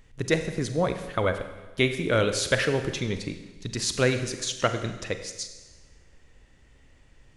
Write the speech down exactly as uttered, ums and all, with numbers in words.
The death of his wife, however, gave the Earl a special opportunity to display his extravagant tastes.